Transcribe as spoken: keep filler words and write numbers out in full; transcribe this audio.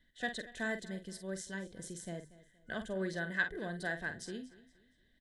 Shattuck tried to make his voice light as he said, "Not always unhappy ones, I fancy."